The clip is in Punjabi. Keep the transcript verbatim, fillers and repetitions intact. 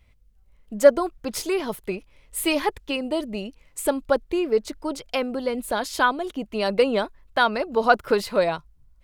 ਜਦੋਂ ਪਿਛਲੇ ਹਫ਼ਤੇ ਸਿਹਤ ਕੇਂਦਰ ਦੀ ਸੰਪੱਤੀ ਵਿੱਚ ਕੁੱਝ ਐਂਬੂਲੈਂਸਾਂ ਸ਼ਾਮਲ ਕੀਤੀਆਂ ਗਈਆਂ ਤਾਂ ਮੈਂ ਬਹੁਤ ਖੁਸ਼ ਹੋਇਆ।